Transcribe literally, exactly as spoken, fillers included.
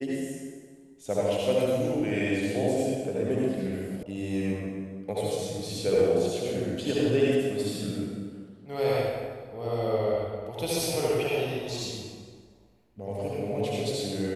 Et ça marche pas toujours, et souvent, c'est t'as les mecs qui le font. Et ensuite, c'est aussi alors, si tu fais le pire date possible. Ouais, ouais, ouais, ouais. Pour toi, c'est quoi le pire date possible? Bah, en vrai, pour moi, je pense que